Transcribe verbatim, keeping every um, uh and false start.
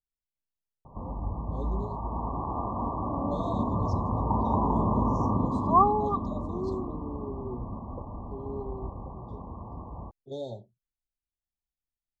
Algo nova, mas eu fiquei com calor, mas eu acho que no caso eu tava falando sobre o, o, como que é? É,